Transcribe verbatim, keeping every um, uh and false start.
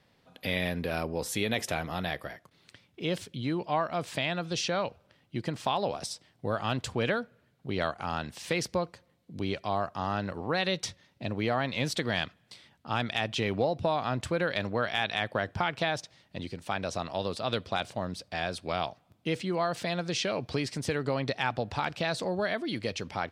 and uh, we'll see you next time on Ag Rag. If you are a fan of the show, you can follow us. We're on Twitter, we are on Facebook, we are on Reddit, and we are on Instagram. I'm at Jay Wolpaw on Twitter, and we're at Ag Rag Podcast, and you can find us on all those other platforms as well. If you are a fan of the show, please consider going to Apple Podcasts or wherever you get your podcasts